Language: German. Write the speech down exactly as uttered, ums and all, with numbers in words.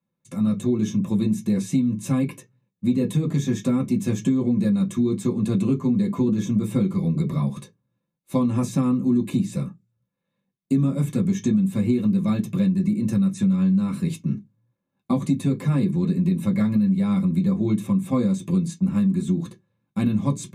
anatolischen Provinz Dersim zeigt, wie der türkische Staat die Zerstörung der Natur zur Unterdrückung der kurdischen Bevölkerung gebraucht. Von Hassan Ulukisa. Immer öfter bestimmen verheerende Waldbrände die internationalen Nachrichten. Auch die Türkei wurde in den vergangenen Jahren wiederholt von Feuersbrünsten heimgesucht, einen Hotspot